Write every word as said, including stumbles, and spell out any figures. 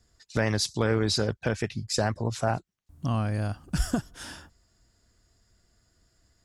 Venus Blue is a perfect example of that. Oh, yeah.